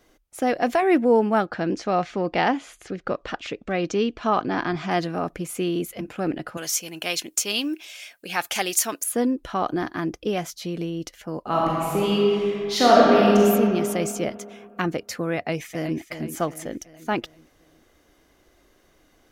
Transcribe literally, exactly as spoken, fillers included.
So a very warm welcome to our four guests. We've got Patrick Brady, partner and head of R P C's Employment Equality and Engagement team. We have Kelly Thompson, partner and E S G lead for R P C, Charlotte Reed, senior associate, and Victoria Othen, consultant. Thank you.